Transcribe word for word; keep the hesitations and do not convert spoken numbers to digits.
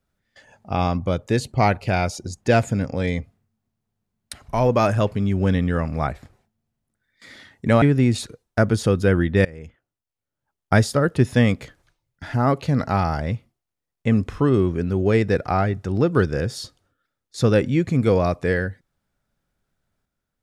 Um, but this podcast is definitely all about helping you win in your own life. You know, I do these episodes every day. I start to think, how can I improve in the way that I deliver this so that you can go out there